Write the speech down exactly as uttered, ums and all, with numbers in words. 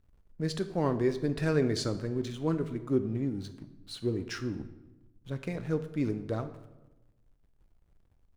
Mister Quarmby has been telling me something which is wonderfully good news if it's really true, but I can't help feeling doubtful.